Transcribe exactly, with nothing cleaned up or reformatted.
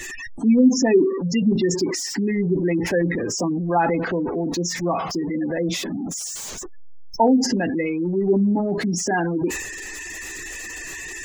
We also didn't just exclusively focus on radical or disruptive innovations. Ultimately, we were more concerned with the